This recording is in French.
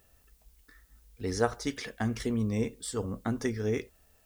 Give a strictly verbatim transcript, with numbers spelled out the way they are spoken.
Les articles incriminés seront intégrés